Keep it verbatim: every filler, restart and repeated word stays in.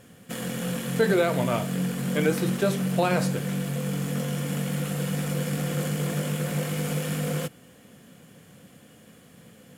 Figure that one out. And this is just plastic.